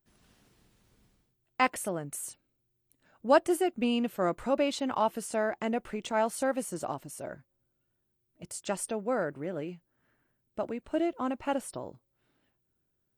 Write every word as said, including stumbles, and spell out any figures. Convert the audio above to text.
Excellence. What does it mean for a probation officer and a pretrial services officer? It's just a word, really, but we put it on a pedestal.